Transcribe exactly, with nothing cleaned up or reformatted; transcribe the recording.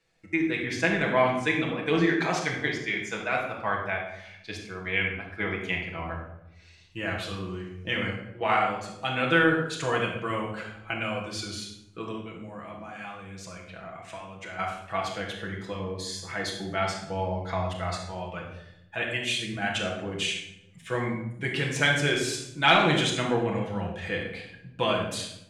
Dude, like, you're sending the wrong signal, like, those are your customers, dude, so that's the part that just threw me and I clearly can't get over. Yeah, absolutely. Anyway, wild. Another story that broke, I know this is a little bit more up my alley, is like uh, I follow draft prospects pretty close, high school basketball, college basketball, but had an interesting matchup, which from the consensus, not only just number one overall pick, but